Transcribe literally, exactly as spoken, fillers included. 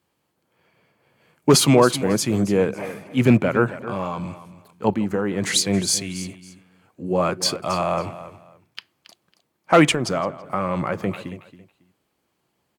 with some more experience, he can get even better. Um, it'll be very interesting to see what uh, how he turns out. Um, I think he